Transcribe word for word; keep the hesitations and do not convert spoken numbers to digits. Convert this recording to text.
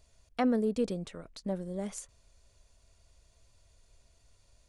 Emily did interrupt, nevertheless.